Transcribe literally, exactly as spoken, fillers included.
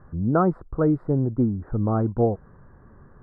Nice place in the D for my ball.